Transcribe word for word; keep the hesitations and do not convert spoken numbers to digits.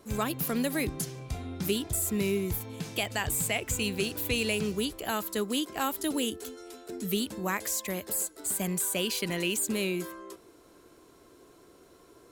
right from the root. Veet Smooth. Get that sexy Veet feeling week after week after week. Veet Wax Strips. Sensationally smooth.